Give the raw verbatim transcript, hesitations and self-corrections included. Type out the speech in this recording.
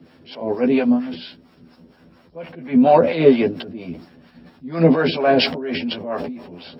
is already among us. What could be more alien to the universal aspirations of our peoples